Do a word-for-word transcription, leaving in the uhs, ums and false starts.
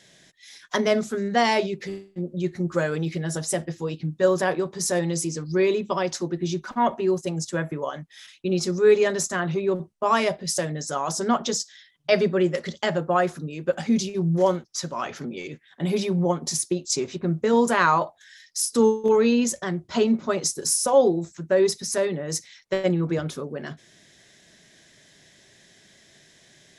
And then from there, you can you can grow, and you can, as I've said before, you can build out your personas. These are really vital because you can't be all things to everyone. You need to really understand who your buyer personas are. So not just everybody that could ever buy from you, but who do you want to buy from you and who do you want to speak to? If you can build out stories and pain points that solve for those personas, then you'll be onto a winner.